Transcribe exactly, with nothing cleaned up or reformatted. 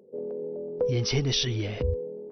眼前的视野